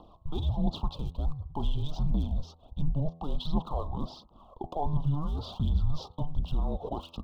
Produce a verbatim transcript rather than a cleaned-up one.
Many votes were taken by yeas and nays in both branches of Congress upon the various phases of the general question.